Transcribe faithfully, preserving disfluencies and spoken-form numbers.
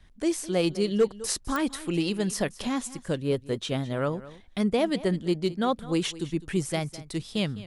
This lady looked spitefully, even sarcastically at the general, and evidently did not wish to be presented to him.